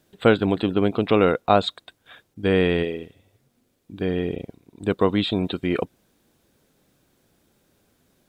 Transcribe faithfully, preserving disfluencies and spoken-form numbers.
first the multi-domain controller asked the the the provision to the